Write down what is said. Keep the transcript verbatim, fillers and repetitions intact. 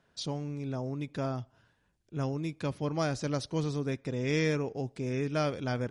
son la única, la única forma de hacer las cosas o de creer o, o que es la, la verdad.